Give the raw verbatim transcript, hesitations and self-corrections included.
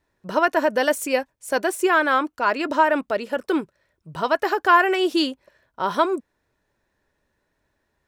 भवतः दलस्य सदस्यानां कार्यभारं परिहर्तुं भवतः कारणैः अहं